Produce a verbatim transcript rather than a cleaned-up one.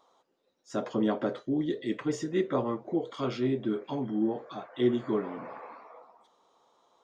Sa première patrouille est précédée par un court trajet de Hambourg à Heligoland.